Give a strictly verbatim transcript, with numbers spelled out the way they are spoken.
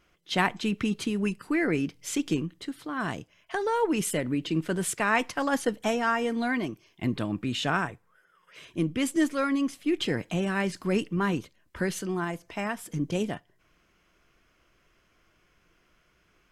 ChatGPT we queried, seeking to fly. Hello, we said, reaching for the sky. Tell us of A I and learning, and don't be shy. In business learning's future, A I's great might, personalized paths and data.